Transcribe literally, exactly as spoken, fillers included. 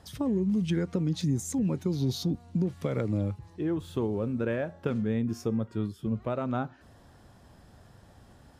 falando diretamente de São Mateus do Sul, no Paraná. Eu sou o André, também de São Mateus do Sul, no Paraná.